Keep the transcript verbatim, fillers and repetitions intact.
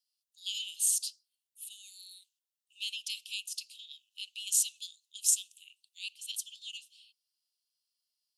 last for many decades to come and be a symbol of something, right? Because that's what a lot of